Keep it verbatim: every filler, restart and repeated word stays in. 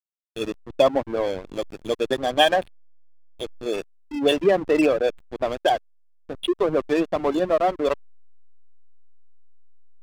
eh, discutamos lo, lo, que, lo que tengan ganas. Este, y el día anterior es fundamental. Los chicos lo que hoy están volviendo rápido